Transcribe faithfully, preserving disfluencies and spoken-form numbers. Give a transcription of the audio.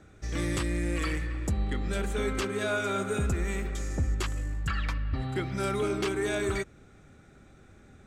Kimler söyler ya ödeni, kimler öldür ya